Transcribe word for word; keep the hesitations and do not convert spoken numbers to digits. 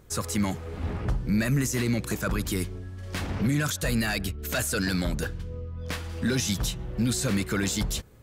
Sortiment. Même les éléments préfabriqués. Müller Steinhag façonne le monde. Logique, nous sommes écologiques.